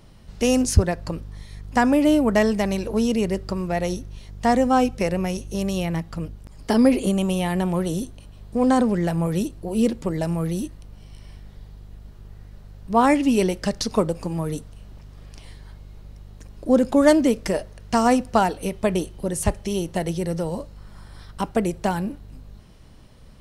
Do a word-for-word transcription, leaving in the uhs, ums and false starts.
தேன் சுரக்கும். தமிழே உடல்தனில் உயிர் இருக்கும் வரை தருவாய் பெருமை இனி எனக்கும். தமிழ் இனிமையான மொழி, உணர்வுள்ள மொழி, உயிர்ப்புள்ள மொழி, வாழ்வியலை கற்றுக் கொடுக்கும் மொழி. ஒரு குழந்தைக்கு தாய்ப்பால் எப்படி ஒரு சக்தியை தருகிறதோ அப்படித்தான்